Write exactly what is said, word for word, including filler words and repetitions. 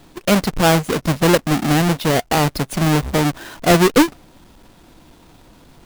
Enterprise Development Manager at Tshimologong. Uh,